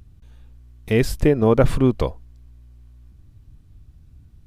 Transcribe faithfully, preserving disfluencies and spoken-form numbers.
Este no da fruto.